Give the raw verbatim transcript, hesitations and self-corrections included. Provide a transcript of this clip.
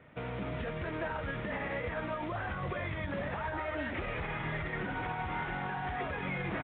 Just another day and the world waiting. I'm in here.